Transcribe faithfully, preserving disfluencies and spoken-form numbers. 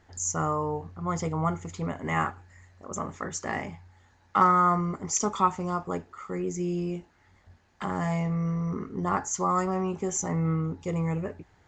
So I'm only taking one fifteen minute nap. That was on the first day. Um, I'm still coughing up like crazy. I'm not swallowing my mucus. I'm getting rid of it